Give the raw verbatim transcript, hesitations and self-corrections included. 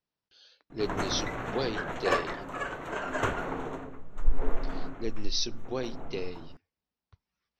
La d-nessewway atay.